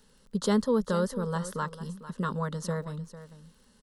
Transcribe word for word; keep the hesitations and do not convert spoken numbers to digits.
Be gentle with those who are less lucky, if not more deserving.